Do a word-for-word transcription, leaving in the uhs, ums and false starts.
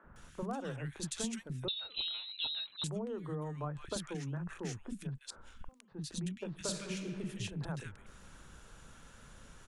The latter has to strengthen the boy or girl by special natural fitness to be especially efficient and happy.